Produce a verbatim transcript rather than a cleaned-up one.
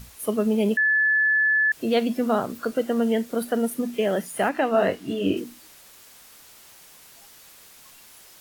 особо меня не... И я, видимо, в какой-то момент просто насмотрелась всякого, и